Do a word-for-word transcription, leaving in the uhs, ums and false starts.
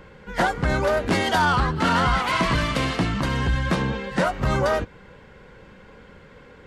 Help me work it out now. Help me work.